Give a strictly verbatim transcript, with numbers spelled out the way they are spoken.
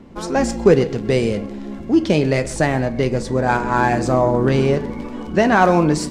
Let's quit it to bed. We can't let Santa dig us with our eyes all red. Then out on the